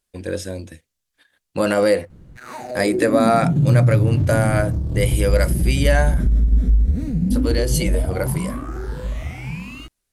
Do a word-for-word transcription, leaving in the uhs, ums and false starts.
Interesante. Bueno, a ver, ahí te va una pregunta de geografía, se podría decir de geografía.